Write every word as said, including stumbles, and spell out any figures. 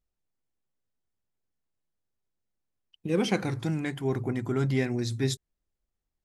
يا باشا كرتون نتورك ونيكولوديان وسبيس